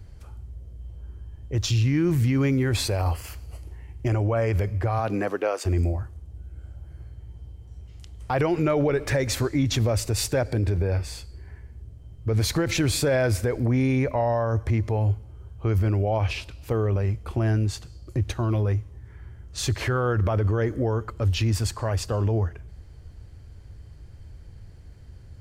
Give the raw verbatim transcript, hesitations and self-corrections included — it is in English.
It's you viewing yourself in a way that God never does anymore. I don't know what it takes for each of us to step into this, but the scripture says that we are people who have been washed thoroughly, cleansed eternally, secured by the great work of Jesus Christ our Lord.